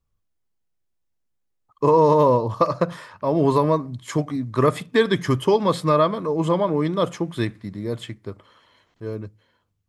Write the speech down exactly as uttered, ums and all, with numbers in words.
Oo. Ama o zaman çok grafikleri de kötü olmasına rağmen o zaman oyunlar çok zevkliydi gerçekten. Yani.